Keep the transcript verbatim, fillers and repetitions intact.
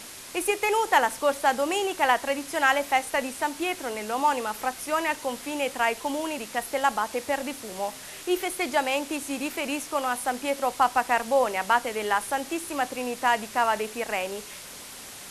E si è tenuta la scorsa domenica la tradizionale festa di San Pietro nell'omonima frazione al confine tra i comuni di Castellabate e Perdifumo. I festeggiamenti si riferiscono a San Pietro Papa Carbone, abate della Santissima Trinità di Cava dei Tirreni,